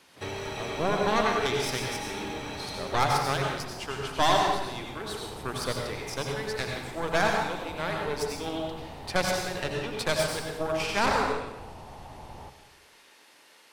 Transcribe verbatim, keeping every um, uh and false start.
More modern-day saints in the Eucharist. Last night was the Church Fathers of the Eucharist from the first seven to eight centuries, and before that, the opening night was the Old Testament and New Testament foreshadowing